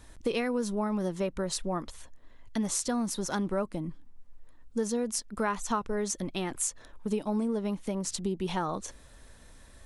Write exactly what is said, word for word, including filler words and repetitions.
The air was warm with a vaporous warmth, and the stillness was unbroken. Lizards, grasshoppers, and ants were the only living things to be beheld.